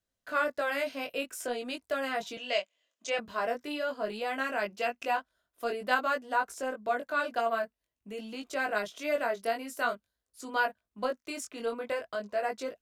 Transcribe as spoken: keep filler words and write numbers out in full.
खाळ तळें हें एक सैमीक तळें आशिल्लें जें भारतीय हरियाणा राज्यांतल्या फरीदाबाद लागसार बडखाल गांवांत दिल्लीच्या राश्ट्रीय राजधानी सावन सुमार बत्तीस किलोमीटर अंतराचेर